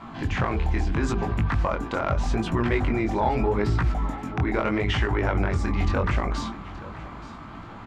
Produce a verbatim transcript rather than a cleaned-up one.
The trunk is visible, but uh, since we're making these long boys, we got to make sure we have nicely detailed trunks.